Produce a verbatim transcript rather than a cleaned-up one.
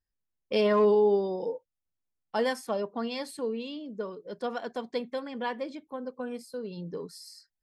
Eu, olha só, eu conheço o Windows, eu tô, eu tô tentando lembrar desde quando eu conheço o Windows.